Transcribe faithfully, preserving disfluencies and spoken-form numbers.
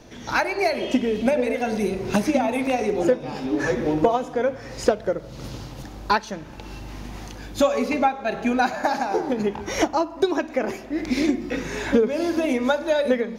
आ रही नहीं आ रही? ठीक है, नहीं मेरी गलती है, हंसी आ रही नहीं आ रही बोलो। पॉज करो, स्टार्ट करो, एक्शन। सो so, इसी बात पर क्यों ना अब तुम मत कर रहे मेरी से हिम्मत नहीं।